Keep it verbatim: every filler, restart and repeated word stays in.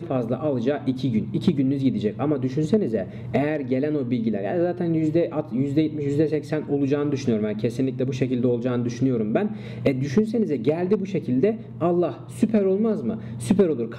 fazla alacağı iki gün. iki gününüz gidecek. Ama düşünsenize eğer gelen o bilgiler yani zaten yüzde yetmiş yüzde seksen olacağını düşünüyorum. Yani kesinlikle bu şekilde olacağını düşünüyorum ben. E düşünsenize geldi bu şekilde. Allah, süper olmaz mı? Süper olur.